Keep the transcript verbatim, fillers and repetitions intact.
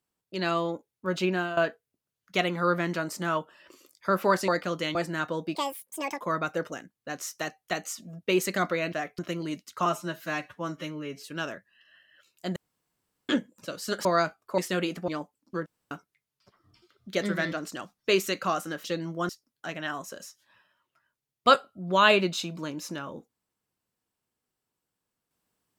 you know, Regina getting her revenge on Snow, her forcing Cora to kill Daniel Poison Apple because Snow told Cora about their plan. That's that. That's basic comprehension. Fact. One thing leads to cause and effect. One thing leads to another. And then, so, so Cora, Cora, Snow to eat the Daniel, Regina gets mm-hmm. revenge on Snow. Basic cause and effect. One like analysis. But why did she blame Snow?